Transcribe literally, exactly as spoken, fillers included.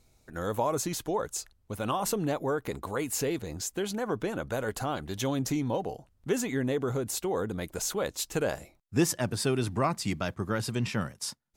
Partner of Odyssey Sports. With an awesome network and great savings, there's never been a better time to join T-Mobile. Visit your neighborhood store to make the switch today. This episode is brought to you by Progressive Insurance.